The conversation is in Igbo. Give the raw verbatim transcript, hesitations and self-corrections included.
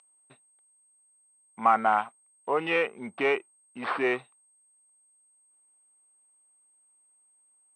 mana onye nke ise